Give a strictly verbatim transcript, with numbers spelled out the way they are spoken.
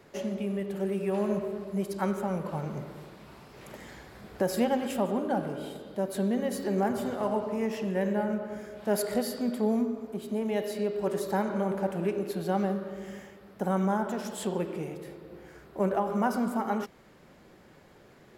Menschen, die mit Religion nichts anfangen konnten. Das wäre nicht verwunderlich, da zumindest in manchen europäischen Ländern das Christentum, ich nehme jetzt hier Protestanten und Katholiken zusammen, dramatisch zurückgeht und auch Massenveranstaltungen